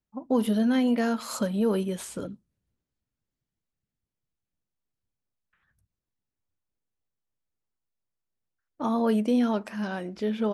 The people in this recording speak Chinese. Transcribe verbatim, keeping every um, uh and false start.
我觉得那应该很有意思。哦，我一定要看，这是我